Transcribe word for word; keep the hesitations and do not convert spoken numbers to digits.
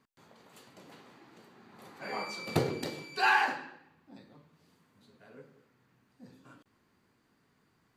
Hey, what's up? There! There you go. Is it better? Yeah.